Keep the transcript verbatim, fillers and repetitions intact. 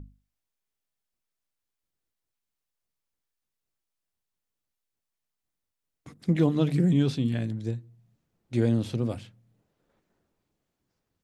Çünkü onlara güveniyorsun yani bir de. Güven unsuru var.